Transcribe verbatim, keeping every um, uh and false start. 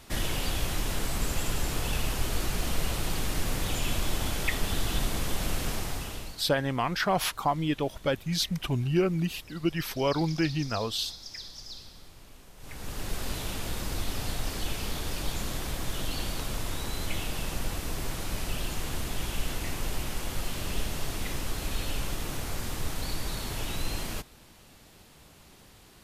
Seine Mannschaft kam jedoch bei diesem Turnier nicht über die Vorrunde hinaus.